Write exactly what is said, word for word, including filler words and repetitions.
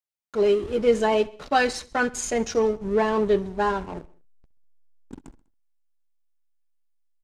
It is a close front central rounded vowel.